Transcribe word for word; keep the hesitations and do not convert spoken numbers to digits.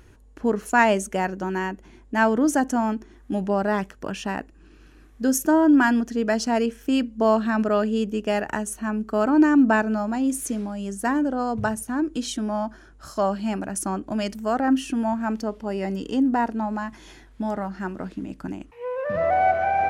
پرفیض گرداند. نوروزتان مبارک باشد. دوستان، من مطرب شریفی با همراهی دیگر از همکارانم برنامه سیمای زن را به سمع شما خواهم رساند. امیدوارم شما هم تا پایان این برنامه ما را همراهی میکنید.